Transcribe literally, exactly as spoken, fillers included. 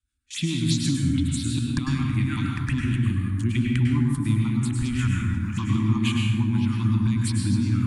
She is a student as a guide in Saint Petersburg, wishing to work for the emancipation of the Russian woman on the banks of the Neva.